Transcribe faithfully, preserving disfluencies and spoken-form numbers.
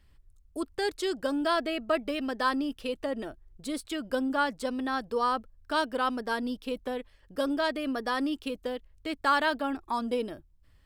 उत्तर च गंगा दे बड्डे मदानी खेतर न, जिस च गंगा जमना दोआब, घाघरा मदानी खेतर, गंगा दे मदानी खेतर ते तारागण औंदे न।